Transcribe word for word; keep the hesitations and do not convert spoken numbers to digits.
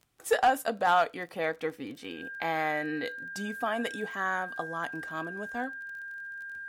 to us about your character Fiji, and do you find that you have a lot in common with her?